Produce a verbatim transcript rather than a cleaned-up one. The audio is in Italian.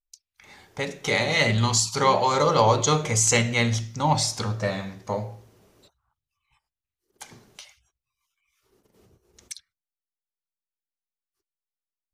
Perché è il nostro orologio che segna il nostro tempo.